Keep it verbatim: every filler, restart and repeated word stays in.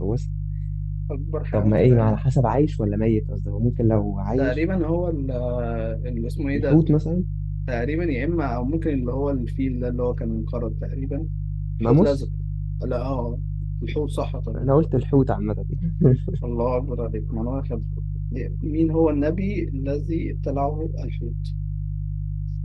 بص. اكبر طب حيوان ما في ايه، ما على العالم. حسب عايش ولا ميت قصدي، هو ممكن لو عايش. تقريبا هو ال- اللي اسمه ايه ده. الحوت مثلا. تقريبا يا اما او ممكن اللي هو الفيل ده اللي هو كان انقرض تقريبا. الحوت الازرق. ماموس. لا اه. الحوت صح طبعا. انا قلت الحوت عامة. الله اكبر عليك، ما انا خد. مين هو النبي الذي ابتلعه الحوت؟